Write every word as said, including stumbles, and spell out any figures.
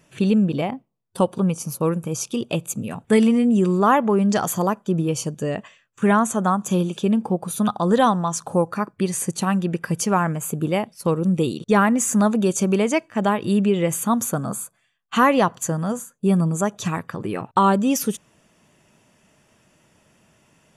film bile toplum için sorun teşkil etmiyor. Dali'nin yıllar boyunca asalak gibi yaşadığı, Fransa'dan tehlikenin kokusunu alır almaz korkak bir sıçan gibi kaçıvermesi bile sorun değil. Yani sınavı geçebilecek kadar iyi bir ressamsanız her yaptığınız yanınıza kâr kalıyor. Adi suç